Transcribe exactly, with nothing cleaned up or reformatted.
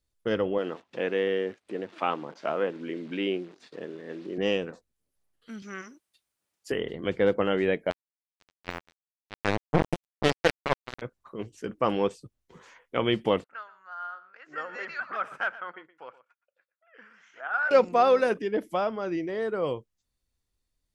pero bueno, eres, tienes fama, ¿sabes? El bling bling, el, el dinero. Ujú. Sí, me quedo con la vida de casa, con ser famoso. No me importa. No mames, ¿en No me serio? importa, no me importa. Claro, Paula, tienes fama, dinero.